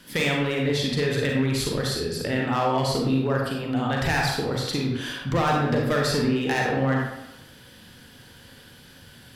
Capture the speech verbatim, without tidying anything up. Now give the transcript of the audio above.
family initiatives and resources. And I'll also be working on a task force to broaden the diversity at Orange.